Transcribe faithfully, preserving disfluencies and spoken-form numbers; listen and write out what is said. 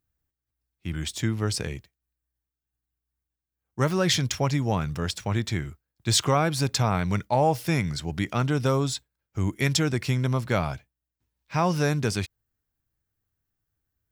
Hebrews two, verse eight. Revelation twenty-one, verse twenty-two, describes the time when all things will be under those who enter the kingdom of God. How then does a